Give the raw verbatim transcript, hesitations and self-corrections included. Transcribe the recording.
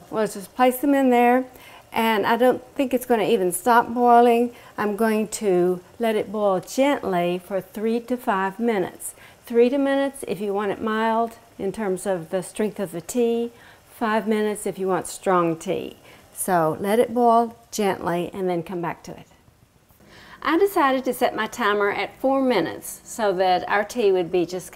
We'll just place them in there, and I don't think it's going to even stop boiling. I'm going to let it boil gently for three to five minutes. Three to minutes if you want it mild in terms of the strength of the tea, five minutes if you want strong tea. So let it boil gently and then come back to it. I decided to set my timer at four minutes so that our tea would be just